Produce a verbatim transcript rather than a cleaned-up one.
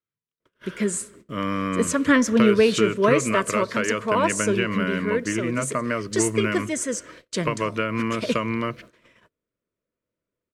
Because sometimes when you raise your voice, that's how it comes across, so you can be heard. So this is, just think of this as gentle. Okay.